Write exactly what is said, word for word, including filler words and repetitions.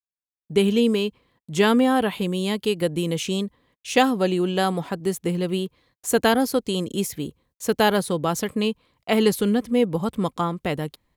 دہلی میں جامعہ رحیمیہ کے گدی نشین شاہ ولی اللہ محدث دہلوی ستارہ سو تین عیسوی ستارہ سو باسٹھ نے اہل سنت میں بہت مقام پیدا کیا۔